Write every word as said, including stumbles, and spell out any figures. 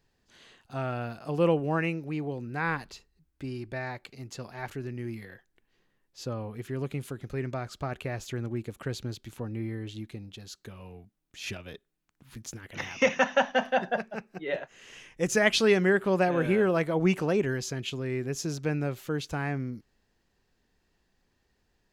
Uh, a little warning, we will not be back until after the new year. So if you're looking for Complete Unbox podcast during the week of Christmas before New Year's, you can just go shove it. It's not going to happen. Yeah. It's actually a miracle that yeah. we're here like a week later, essentially. This has been the first time